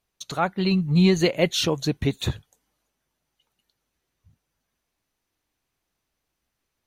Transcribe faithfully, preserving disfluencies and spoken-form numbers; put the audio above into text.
Struggling near the edge of the pit.